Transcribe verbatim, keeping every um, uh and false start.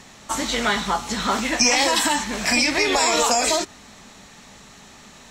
Sausage in my hot dog. Yes. Could you be my sausage?